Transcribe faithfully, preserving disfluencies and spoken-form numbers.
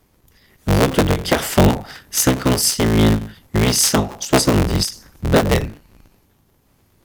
Route de Kerfan, cinquante-six mille huit cent soixante-dix Baden